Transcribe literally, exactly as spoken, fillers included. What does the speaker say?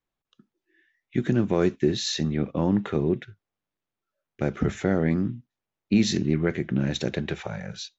You can avoid this in your own code by preferring easily recognized identifiers.